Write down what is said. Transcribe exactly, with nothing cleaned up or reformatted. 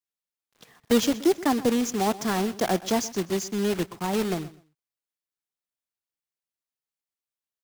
We should give companies more time to adjust to this new requirement.